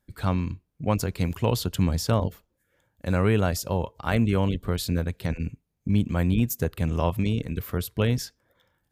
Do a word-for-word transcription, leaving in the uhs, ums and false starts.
come, once I came closer to myself and I realized, oh, I'm the only person that can meet my needs, that can love me in the first place.